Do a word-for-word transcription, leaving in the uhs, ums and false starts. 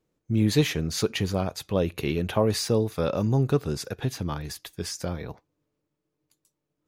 Musicians such as Art Blakey and Horace Silver among others epitomised the style.